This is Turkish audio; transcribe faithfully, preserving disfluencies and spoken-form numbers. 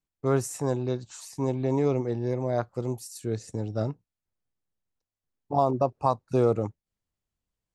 Böyle sinirleri, sinirleniyorum. Ellerim ayaklarım titriyor sinirden. O anda patlıyorum.